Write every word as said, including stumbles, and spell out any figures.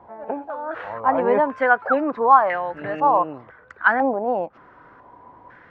아니 왜냐면 제가 그림 좋아해요. 그래서 음. 아는 분이